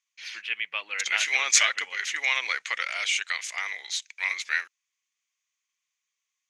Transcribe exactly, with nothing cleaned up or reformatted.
Just for Jimmy Butler. And so not if you want to talk about, if you want to like put an asterisk on finals runs, man,